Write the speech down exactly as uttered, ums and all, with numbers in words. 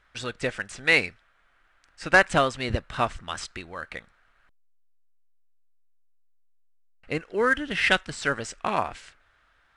look different to me. So that tells me that Puff must be working. In order to shut the service off,